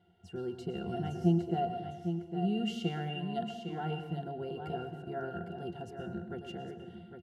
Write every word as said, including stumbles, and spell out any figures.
It's really two. And I think that I think that you sharing life in the wake of your late husband, Richard,